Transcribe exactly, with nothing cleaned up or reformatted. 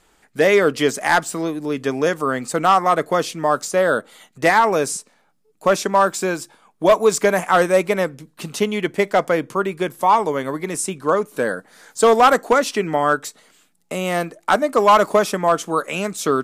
They are just absolutely delivering. So not a lot of question marks there. Dallas, question marks is, what was going to, are they going to continue to pick up a pretty good following? Are we going to see growth there? So a lot of question marks, and I think a lot of question marks were answered